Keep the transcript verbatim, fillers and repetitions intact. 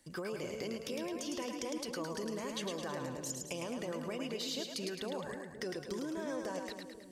Graded and guaranteed identical to natural diamonds, and they're ready to ship to your door. Go to Blue Nile dot com.